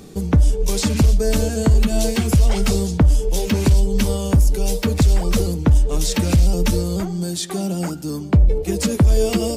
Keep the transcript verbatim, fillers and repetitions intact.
Başıma belaya saldım, olur olmaz kapı çaldım. Aşk aradım, meşk aradım, gerçek hayat